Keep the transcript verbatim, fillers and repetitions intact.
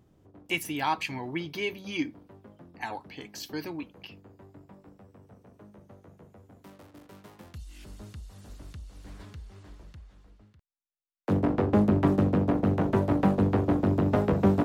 It's the option where we give you our picks for the week.